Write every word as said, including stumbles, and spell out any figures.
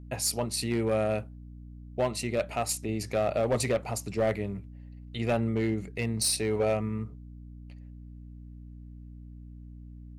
yes, once you uh, once you get past these guys, uh, once you get past the dragon, you then move into um,